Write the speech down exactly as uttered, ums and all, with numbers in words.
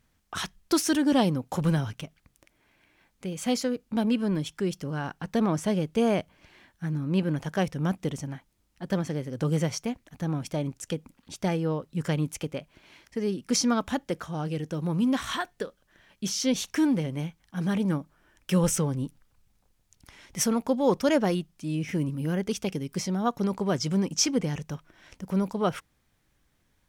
ハッとするぐらいのコブなわけで、最初、まあ、身分の低い人が頭を下げて、あの身分の高い人待ってるじゃない。頭下げて土下座して頭を額につけ額を床につけて、それで生島がパッて顔を上げるともうみんなハッと一瞬引くんだよね、あまりの形相に。でそのコブを取ればいいっていうふうにも言われてきたけど、生島はこのコブは自分の一部であると。でこのコブは